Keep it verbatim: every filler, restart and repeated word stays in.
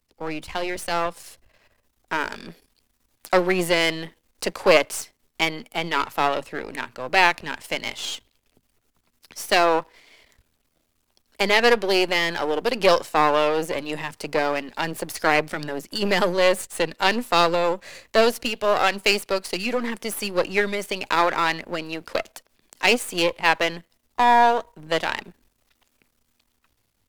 or you tell yourself um, a reason to quit and, and not follow through, not go back, not finish. So inevitably then a little bit of guilt follows, and you have to go and unsubscribe from those email lists and unfollow those people on Facebook so you don't have to see what you're missing out on when you quit. I see it happen all the time.